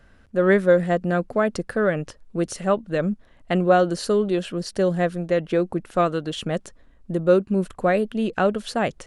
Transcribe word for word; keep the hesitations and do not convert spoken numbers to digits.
The river had now quite a current, which helped them, and while the soldiers were still having their joke with Father De Smet, the boat moved quietly out of sight.